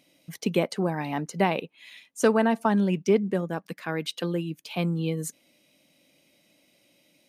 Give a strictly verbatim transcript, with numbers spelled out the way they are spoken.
to get to where I am today. So when I finally did build up the courage to leave ten years